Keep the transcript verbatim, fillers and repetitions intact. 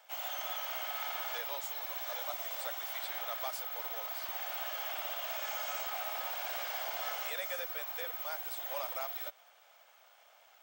de dos uno. Además tiene un sacrificio y una base por bolas. Tiene que depender más de su bola rápida.